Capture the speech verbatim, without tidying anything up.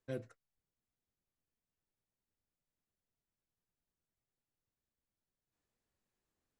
هات.